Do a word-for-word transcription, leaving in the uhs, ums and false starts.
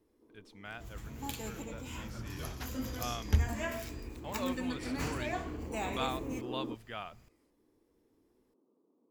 It's Matt Evernham at C C. Um, I want to open with a story about the love of God.